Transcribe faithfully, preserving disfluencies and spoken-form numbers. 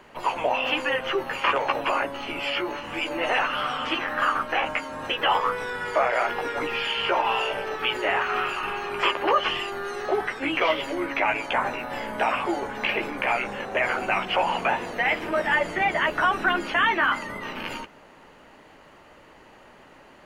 Hibbelzug, Sovati, Souviner. Ticharbeck, Bidon. Paraguisho, Biner. Busch, Uknikan, Vulkankan, Dahu, Klinkan, Bernard Chorbe. That's what I said. I come from China.